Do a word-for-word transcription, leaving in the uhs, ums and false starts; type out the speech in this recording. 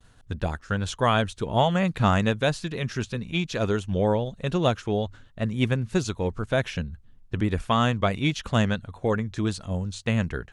The doctrine ascribes to all mankind a vested interest in each other's moral, intellectual, and even physical perfection, to be defined by each claimant according to his own standard.